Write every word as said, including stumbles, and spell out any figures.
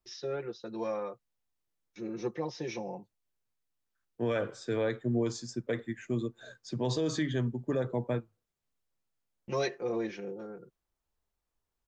seul, ça doit. Je, je plains ces gens, hein. Ouais, c'est vrai que moi aussi, c'est pas quelque chose. C'est pour ça aussi que j'aime beaucoup la campagne. Oui, oui, je,